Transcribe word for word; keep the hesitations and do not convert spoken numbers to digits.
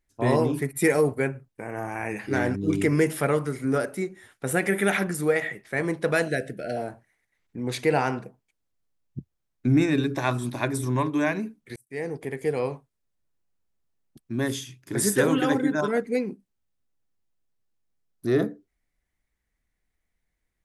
اه في فاهمني؟ كتير قوي بجد. انا احنا هنقول يعني كمية فراودة دلوقتي، بس انا كده كده حاجز واحد، فاهم انت بقى اللي هتبقى المشكلة عندك. مين اللي انت حافظه؟ انت حاجز رونالدو يعني؟ كريستيانو كده كده اه. ماشي، بس انت كريستيانو قول كده الاول رايت كده. رايت وينج. ايه؟